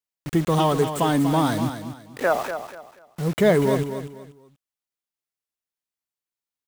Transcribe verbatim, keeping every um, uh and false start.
people how they find mine. Yeah. Okay, well.